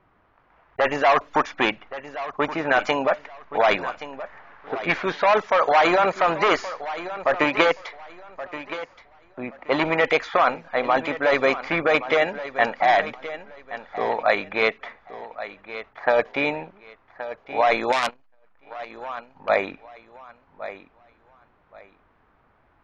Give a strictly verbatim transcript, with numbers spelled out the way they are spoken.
that is output speed, that is output which is nothing but y one. So if you solve for y one from this, what we get, what we get, we eliminate x one, I multiply by three by ten and add, so I get, so I get thirteen y one by by